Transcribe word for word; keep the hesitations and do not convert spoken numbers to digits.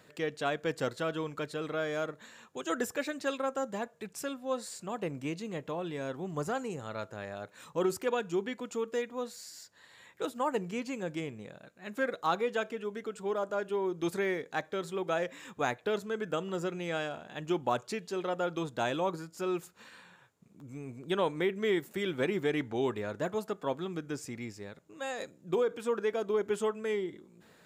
के चाय पे चर्चा जो उनका चल रहा है यार, वो जो डिस्कशन चल रहा था that itself was not engaging at all यार, वो मज़ा नहीं आ रहा था यार। और उसके बाद जो भी कुछ होता है it was it was not engaging again यार। एंड फिर आगे जाके जो भी कुछ हो रहा था, जो दूसरे एक्टर्स लोग आए, वो एक्टर्स में भी दम नज़र नहीं आया। एंड जो बातचीत चल रहा था, दोस dialogues itself you know made me feel very very bored यार। that was the problem with the series यार। मैं दो एपिसोड देखा, दो एपिसोड में